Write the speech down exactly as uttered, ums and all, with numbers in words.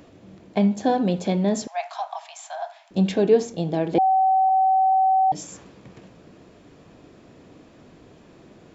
Enter Maintenance Record Officer, introduced in the latest.